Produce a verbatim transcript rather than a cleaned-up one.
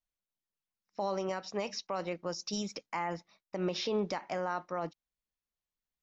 Falling Up's next project was teased as the Machine Da Ella project.